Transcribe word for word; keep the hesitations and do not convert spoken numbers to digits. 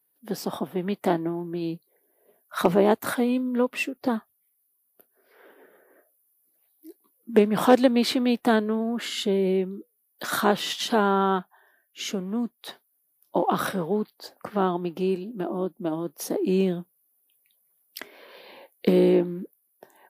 וסוחבים איתנו מחוויית חיים לא פשוטה. במיוחד למישהי מאיתנו שחשה שונות או אחרות כבר מגיל מאוד מאוד צעיר.